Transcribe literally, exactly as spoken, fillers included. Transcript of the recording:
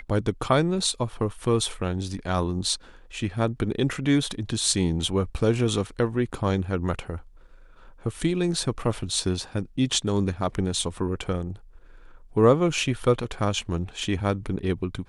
By the kindness of her first friends, the Allens, she had been introduced into scenes where pleasures of every kind had met her. Her feelings, her preferences, had each known the happiness of a return. Wherever she felt attachment, she had been able to